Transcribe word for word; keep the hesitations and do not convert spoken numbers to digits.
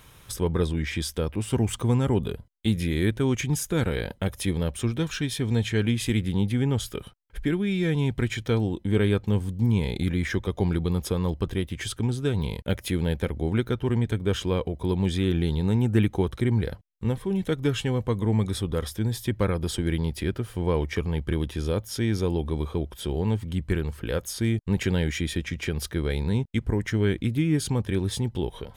образующий статус русского народа. Идея эта очень старая, активно обсуждавшаяся в начале и середине девяностых. Впервые я о ней прочитал, вероятно, в «Дне» или еще каком-либо национал-патриотическом издании, активная торговля которыми тогда шла около музея Ленина недалеко от Кремля. На фоне тогдашнего погрома государственности, парада суверенитетов, ваучерной приватизации, залоговых аукционов, гиперинфляции, начинающейся Чеченской войны и прочего, идея смотрелась неплохо.